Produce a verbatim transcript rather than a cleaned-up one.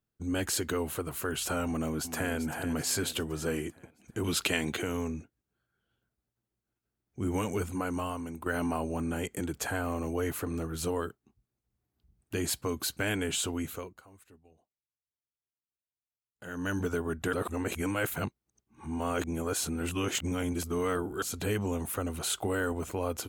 in Mexico for the first time when I was ten and my sister was eight. It was Cancun. We went with my mom and grandma one night into town away from the resort. They spoke Spanish, so we felt comfortable. I remember there were dirt making my fam. My listeners looking this door. It's a table in front of a square with lots of